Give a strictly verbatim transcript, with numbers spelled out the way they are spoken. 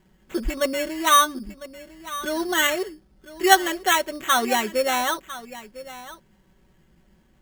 คุณพิมพ์วันนี้หรือยังรู้ไหมเรื่องนั้นกลายเป็นข่าวใหญ่ไปแล้วข่าวใหญ่ไปแล้ว